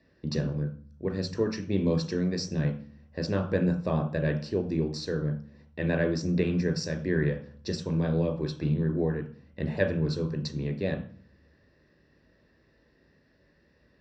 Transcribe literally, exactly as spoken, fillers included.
Gentlemen, what has tortured me most during this night has not been the thought that I'd killed the old servant, and that I was in danger of Siberia just when my love was being rewarded, and heaven was open to me again.